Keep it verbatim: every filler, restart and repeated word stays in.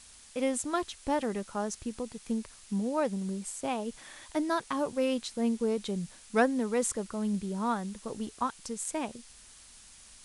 It is much better to cause people to think more than we say, and not outrage language and run the risk of going beyond what we ought to say.